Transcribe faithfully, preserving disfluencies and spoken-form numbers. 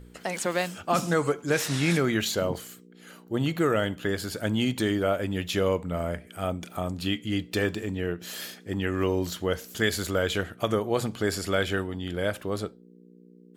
Thanks, Robin. Oh, no, but listen, you know yourself. When you go around places and you do that in your job now, and and you, you did in your in your roles with Places Leisure, although it wasn't Places Leisure when you left, was it?